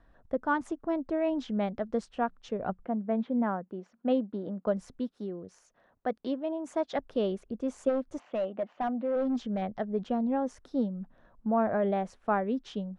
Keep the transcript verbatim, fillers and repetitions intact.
The consequent arrangement of the structure of conventionalities may be inconspicuous, but even in such a case it is safe to say that some derangement of the general scheme, more or less far-reaching,